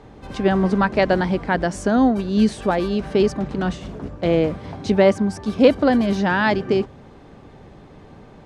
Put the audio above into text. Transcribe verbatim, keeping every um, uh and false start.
tivemos uma queda na arrecadação e isso aí fez com que nós é, tivéssemos que replanejar e ter